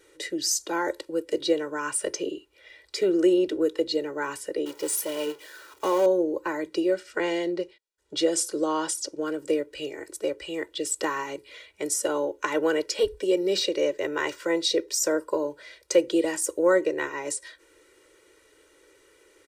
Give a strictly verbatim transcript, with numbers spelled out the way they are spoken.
to start with the generosity, to lead with the generosity, to say, oh, our dear friend just lost one of their parents. Their parent just died. And so I want to take the initiative in my friendship circle to get us organized